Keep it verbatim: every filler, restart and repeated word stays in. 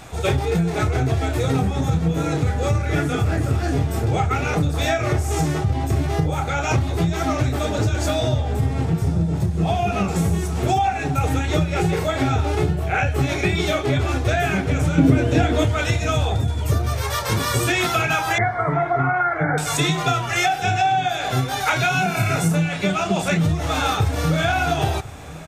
La reconversión la moda, el poder del recuerdo riendo. Voy a jalar tus fierros. Voy a jalar tus fierros, rico muchacho. Hola, cuarenta señores, así juega el tigrillo que mantea, que serpentea con peligro. Simba la prieta, Simba priétele, agárrese que vamos en curva.